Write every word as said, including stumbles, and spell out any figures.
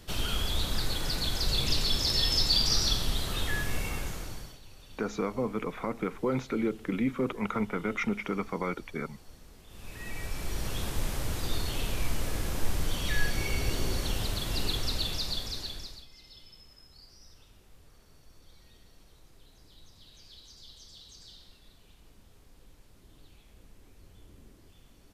Der Server wird auf Hardware vorinstalliert geliefert und kann per Webschnittstelle verwaltet werden.